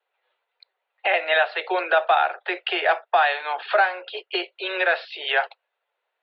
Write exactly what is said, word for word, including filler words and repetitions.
È nella seconda parte che appaiono Franky e Ingrassia.